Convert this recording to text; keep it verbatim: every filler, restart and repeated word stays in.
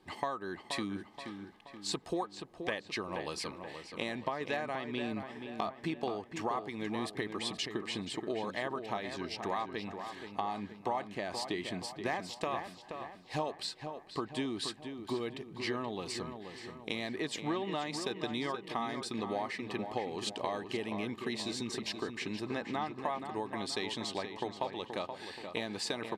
harder to to support support that journalism, and by that I mean uh, people dropping their newspaper subscriptions or advertisers dropping on broadcast stations. That stuff helps produce good journalism, and it's real nice that the New York Times and the Washington Post are getting increases in subscriptions, and that nonprofit organizations like ProPublica and the Center for